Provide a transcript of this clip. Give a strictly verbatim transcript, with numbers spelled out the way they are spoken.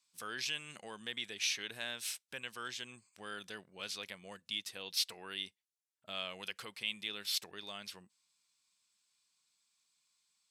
version, or maybe they should have been a version where there was like a more detailed story, uh, where the cocaine dealer storylines were